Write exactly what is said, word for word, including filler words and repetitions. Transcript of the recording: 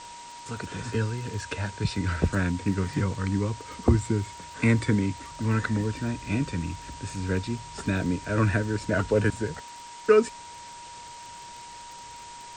Look at this. Ilya is catfishing our friend. He goes, yo, are you up? Who's this? Anthony. You want to come over tonight? Anthony. This is Reggie. Snap me. I don't have your snap. What is it? He goes,